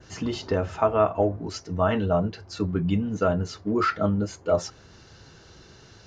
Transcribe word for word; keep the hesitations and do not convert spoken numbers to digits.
Schließlich der Pfarrer August Weinland zu Beginn seines Ruhestandes das